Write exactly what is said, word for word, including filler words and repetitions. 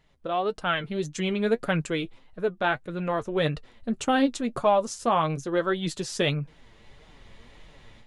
But all the time he was dreaming of the country at the back of the north wind, and trying to recall the songs the river used to sing.